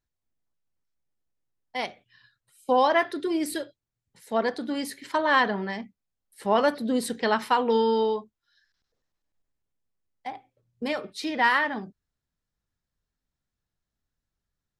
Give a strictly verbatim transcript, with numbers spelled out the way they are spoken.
É, fora tudo isso, fora tudo isso que falaram, né? Fora tudo isso que ela falou. É, meu, tiraram.